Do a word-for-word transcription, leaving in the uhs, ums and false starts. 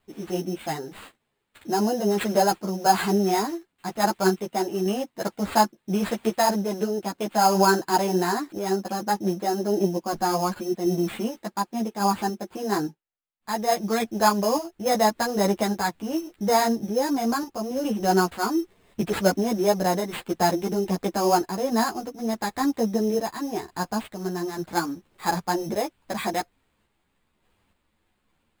J D Vance. Namun dengan segala perubahannya, acara pelantikan ini terpusat di sekitar gedung Capital One Arena yang terletak di jantung ibu kota Washington D C, tepatnya di kawasan pecinan. Ada Greg Gumbel, dia datang dari Kentucky dan dia memang pemilih Donald Trump. Itu sebabnya dia berada di sekitar gedung Capital One Arena untuk menyatakan kegembiraannya atas kemenangan Trump. Harapan Greg terhadap